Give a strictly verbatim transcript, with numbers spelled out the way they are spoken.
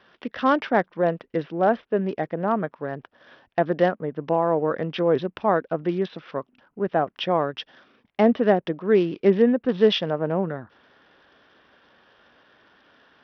The contract rent is less than the economic rent. Evidently, the borrower enjoys a part of the usufruct without charge, and to that degree is in the position of an owner.